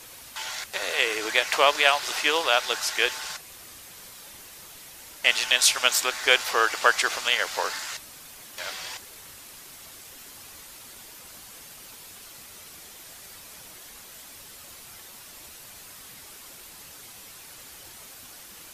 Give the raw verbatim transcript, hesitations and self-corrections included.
Okay, we got twelve gallons of fuel. That looks good. Engine instruments look good for departure from the airport. Yeah.